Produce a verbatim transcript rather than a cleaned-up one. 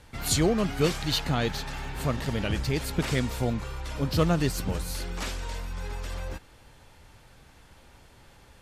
Fiktion und Wirklichkeit von Kriminalitätsbekämpfung und Journalismus.